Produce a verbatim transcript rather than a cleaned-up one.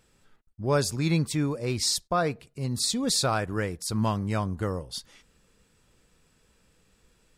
was leading to a spike in suicide rates among young girls.